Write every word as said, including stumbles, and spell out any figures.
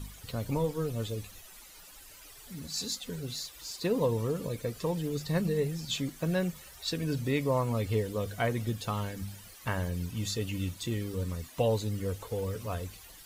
can I come over? And I was like, my sister's still over. Like, I told you it was ten days. She, and then she sent me this big long, like, here, look, I had a good time, and you said you did too, and, like, balls in your court, like,